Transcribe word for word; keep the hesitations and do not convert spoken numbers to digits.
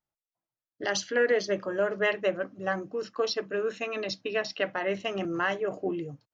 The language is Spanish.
Las flores de color verde blancuzco se producen en espigas que aparecen en mayo-julio.